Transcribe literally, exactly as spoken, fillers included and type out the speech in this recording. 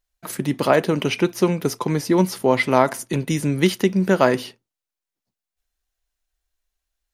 für die breite Unterstützung des Kommissionsvorschlags in diesem wichtigen Bereich.